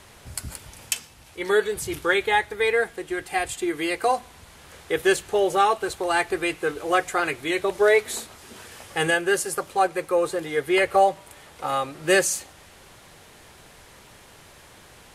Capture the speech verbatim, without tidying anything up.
emergency brake activator that you attach to your vehicle. If this pulls out, this will activate the electronic vehicle brakes. And then this is the plug that goes into your vehicle. Um, this